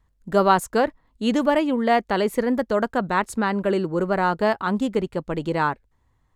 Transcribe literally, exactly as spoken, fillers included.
கவாஸ்கர் இதுவரையுள்ள தலைசிறந்த தொடக்க பேட்ஸ்மேன்களில் ஒருவராக அங்கீகரிக்கப்படுகிறார்.